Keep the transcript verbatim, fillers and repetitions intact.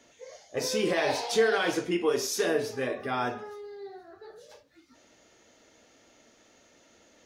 as he has tyrannized the people, it says that God